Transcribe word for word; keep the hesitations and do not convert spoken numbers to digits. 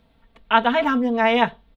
อาจจะให้ทำยังไงอะ